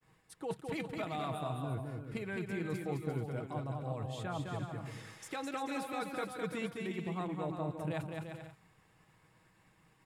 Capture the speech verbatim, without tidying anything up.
Skottpippen i alla fall nu. Pirrar det till oss folk där ute. Alla har Champion. Skandinaviens flaggskeppsbutik ligger på Hamngatan trettio.